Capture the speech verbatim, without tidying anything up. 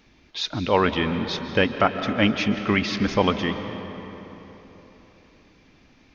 and origins date back to ancient Greece mythology.